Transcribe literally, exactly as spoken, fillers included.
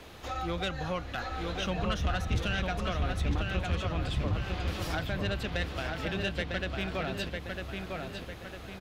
ইয়োগের বহরটা সম্পূর্ণ স্বরাজ কৃষ্ণের কাজ করা হয়েছে মাত্র ছয়শো পঞ্চাশ টাকা। আর ফ্রেন্ডস এটা হচ্ছে ব্যাকপ্যাড, এটা ব্যাকপ্যাডে প্রিন্ট করা আছে, ব্যাকপ্যাডে প্রিন্ট করা আছে।